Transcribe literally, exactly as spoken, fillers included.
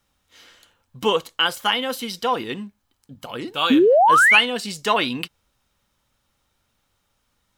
But as Thanos is dying... Dying? Dying. As Thanos is dying...